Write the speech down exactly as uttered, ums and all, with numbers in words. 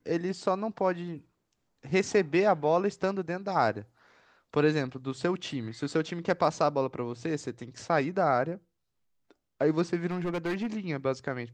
ele só não pode receber a bola estando dentro da área. Por exemplo, do seu time. Se o seu time quer passar a bola pra você, você tem que sair da área. Aí você vira um jogador de linha, basicamente.